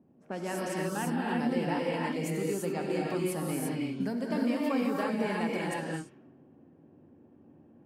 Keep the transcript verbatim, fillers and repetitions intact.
Tallados en mármol y madera en el estudio de Gabriel Ponzanelli, donde también fue ayudante en la transmisión.